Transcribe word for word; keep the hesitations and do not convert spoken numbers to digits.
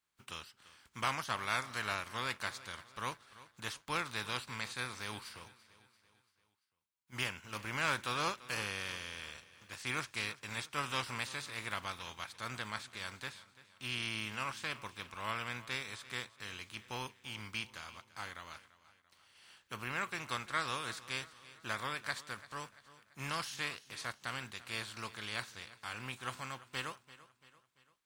Vamos a hablar de la Rodecaster Pro después de dos meses de uso. Bien, lo primero de todo, eh, deciros que en estos dos meses he grabado bastante más que antes y no lo sé porque probablemente es que el equipo invita a grabar. Lo primero que he encontrado es que la Rodecaster Pro no sé exactamente qué es lo que le hace al micrófono, pero